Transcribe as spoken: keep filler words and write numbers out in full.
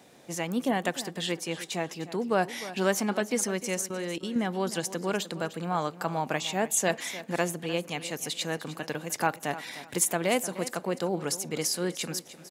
за Никина, так что пишите их в чат Ютуба. Желательно подписывайте свое имя, возраст и город, чтобы я понимала, к кому обращаться. Гораздо приятнее общаться с человеком, который хоть как-то представляется, хоть какой-то образ тебе рисует, чем с